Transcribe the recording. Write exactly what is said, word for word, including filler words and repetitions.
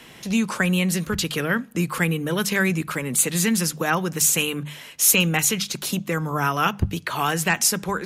to the Ukrainians in particular, the Ukrainian military, the Ukrainian citizens as well, with the same same message to keep their morale up, because that support